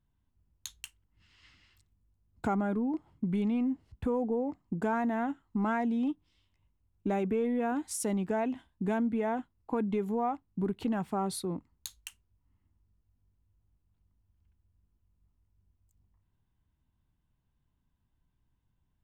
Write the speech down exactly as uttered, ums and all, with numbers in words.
Kamaru, Benin, Togo, Ghana, Mali, Liberia, Senegal, Gambia, Cote d'Ivoire, Burkina Faso.